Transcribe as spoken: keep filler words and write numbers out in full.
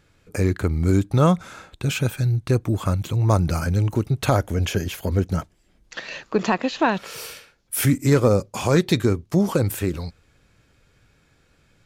Elke Mültner, der Chefin der Buchhandlung Manda. Einen guten Tag wünsche ich, Frau Mültner. Guten Tag, Herr Schwarz. Für Ihre heutige Buchempfehlung